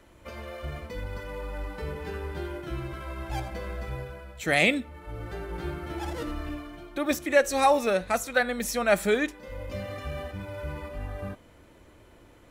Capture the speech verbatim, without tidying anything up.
Train? Du bist wieder zu Hause. Hast du deine Mission erfüllt?